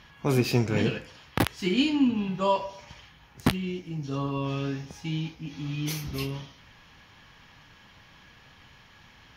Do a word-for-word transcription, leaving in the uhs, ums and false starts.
così si intende. Si indo, si indo, si indo.